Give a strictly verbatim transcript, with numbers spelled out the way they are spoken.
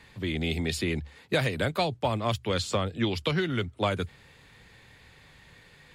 ihmisiin ja heidän kauppaan astuessaan juustohylly laitettiin